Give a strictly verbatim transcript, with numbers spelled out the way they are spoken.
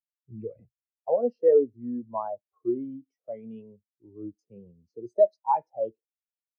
Enjoy. I want to share with you my pre-training routine. So the steps I take